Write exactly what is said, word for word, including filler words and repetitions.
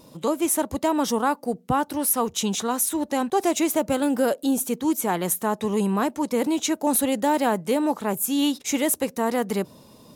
Dovi s-ar putea majora cu patru sau cinci la sută. Toate acestea pe lângă instituții ale statului mai puternice, consolidarea democrației și respectarea drepturilor.